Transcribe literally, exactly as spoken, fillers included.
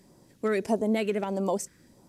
where we put the negative on the most